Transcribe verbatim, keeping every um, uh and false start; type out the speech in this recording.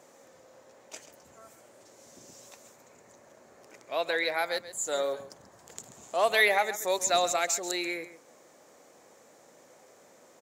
Well, there you have it. So, well, there you have it, folks. That was actually